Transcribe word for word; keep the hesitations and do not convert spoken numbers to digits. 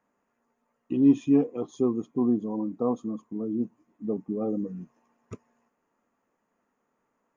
Inicia els seus estudis elementals en el Col·legi del Pilar de Madrid.